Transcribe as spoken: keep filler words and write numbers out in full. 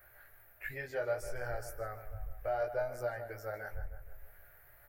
توی جلسه هستم، بعداً زنگ بزنه.